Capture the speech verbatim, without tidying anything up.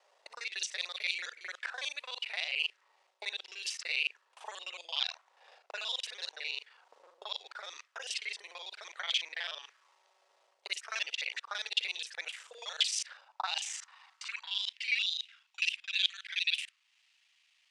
Really just saying, okay, you're, you're kind of okay in a blue state for a little while. But ultimately, what will come, or excuse me, what will come crashing down is climate change. Climate change is going to force us to all deal with whatever kind of